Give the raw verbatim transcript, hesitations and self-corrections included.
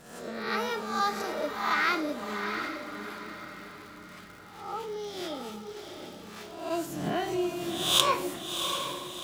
I am also the family.